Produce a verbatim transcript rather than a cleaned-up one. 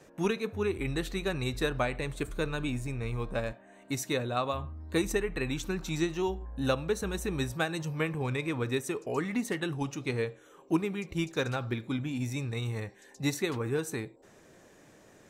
पूरे के पूरे इंडस्ट्री का नेचर बाय टाइम शिफ्ट करना भी इजी नहीं होता है। इसके अलावा कई सारे ट्रेडिशनल चीजें जो लंबे समय से मिसमैनेजमेंट होने की वजह से ऑलरेडी सेटल हो चुके हैं, उन्हें भी ठीक करना बिल्कुल भी इजी नहीं है, जिसके वजह से